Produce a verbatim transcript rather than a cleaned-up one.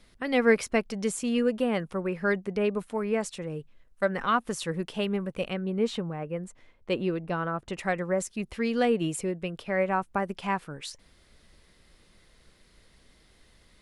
I never expected to see you again, for we heard the day before yesterday from the officer who came in with the ammunition wagons that you had gone off to try to rescue three ladies who had been carried off by the Kaffirs.